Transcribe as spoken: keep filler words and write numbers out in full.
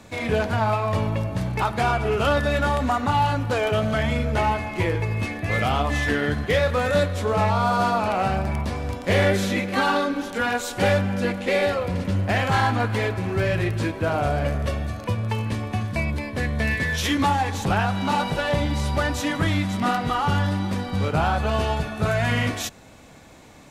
I've got loving on my mind that I may not get, but I'll sure give it a try. Here she comes, dressed fit to kill, and I'm a-getting ready to die. She might slap my face when she reads my mind, but I don't think she